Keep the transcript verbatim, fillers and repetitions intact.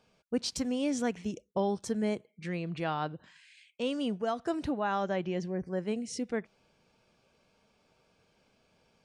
which to me is like the ultimate dream job. Amy, welcome to Wild Ideas Worth Living. Super